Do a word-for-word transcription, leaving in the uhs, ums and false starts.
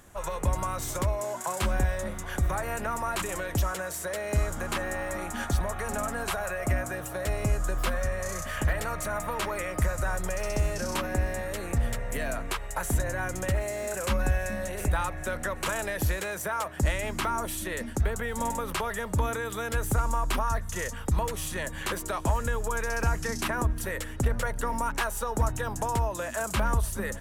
But my soul away, fighting on my demons, trying to save the day. Smoking on this other gas, they fade the pay. Ain't no time for waiting, cause I made a way. Yeah, I said I made a way. Stop the complaining, shit is out, ain't bout shit. Baby mama's bugging, but it's in inside my pocket. Motion, it's the only way that I can count it. Get back on my ass so I can ball it and bounce it.